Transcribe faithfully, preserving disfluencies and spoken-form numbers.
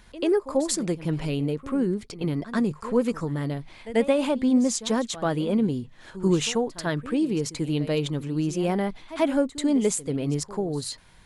In the course of the campaign, they proved in an unequivocal manner that they had been misjudged by the enemy, who a short time previous to the invasion of Louisiana had hoped to enlist them in his cause.